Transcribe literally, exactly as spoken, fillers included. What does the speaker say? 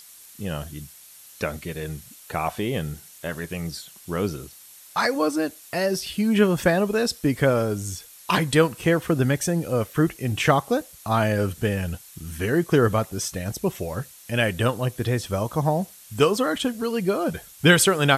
you know, you dunk it in coffee and everything's roses. I wasn't as huge of a fan of this because I don't care for the mixing of fruit and chocolate. I have been very clear about this stance before, and I don't like the taste of alcohol. Those are actually really good. They're certainly not